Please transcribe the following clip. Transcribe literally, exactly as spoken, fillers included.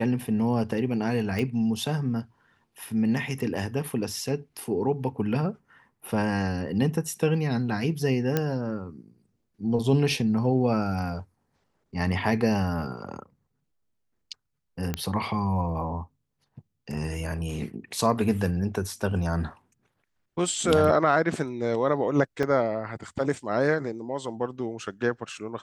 بتتكلم في ان هو تقريبا اعلى لعيب مساهمة في من ناحية الاهداف والاسيستات في اوروبا كلها. فان انت تستغني عن لعيب زي ده، ما اظنش ان هو يعني حاجة آه، بصراحة آه، يعني صعب جدا ان انت تستغني عنها بص، يعني. آه، انا عارف ان وانا بقول لك كده هتختلف معايا، لان معظم برضو مشجعي برشلونة